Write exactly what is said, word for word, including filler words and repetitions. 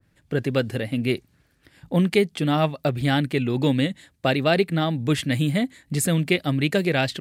प्रतिबद्ध रहेंगे। उनके चुनाव अभियान के लोगों में पारिवारिक नाम बुश नहीं है, जिसे उनके अमेरिका के राष्ट्र